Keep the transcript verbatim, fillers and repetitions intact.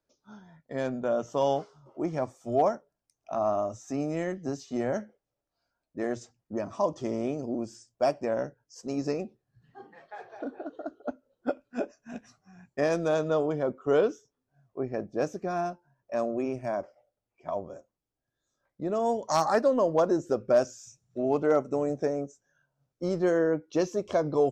And uh, so we have four uh, seniors this year. There's Yuan Haoting, who's back there sneezing. And then uh, we have Chris, we have Jessica, and we have Calvin. You know, I don't know what is the best order of doing things. Either Jessica go